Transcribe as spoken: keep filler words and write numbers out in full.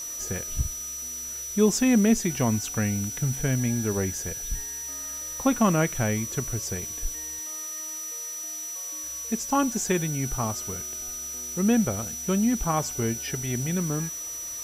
Set. You'll see a message on screen confirming the reset. Click on OK to proceed. It's time to set a new password. Remember, your new password should be a minimum